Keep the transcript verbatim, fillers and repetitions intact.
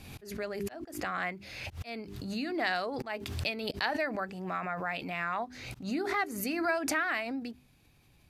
was really focused on. And you know, like any other working mama right now, you have zero time because